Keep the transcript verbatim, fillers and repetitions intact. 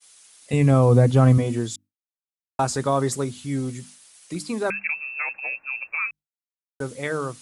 You know, that Johnny Majors classic, obviously huge. These teams have of air of